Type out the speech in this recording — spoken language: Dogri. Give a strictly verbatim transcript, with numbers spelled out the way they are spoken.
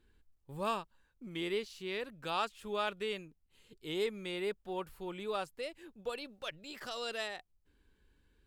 वाह्, मेरे शेयर गास छूहा 'रदे न! एह् मेरे पोर्टफोलियो आस्तै बड़ी बड्डी खबर ऐ।